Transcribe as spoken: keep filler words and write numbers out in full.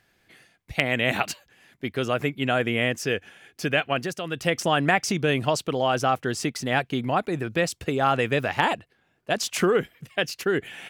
pan out? Because I think you know the answer to that one. Just on the text line, Maxi being hospitalised after a six and out gig might be the best P R they've ever had. That's true. That's true.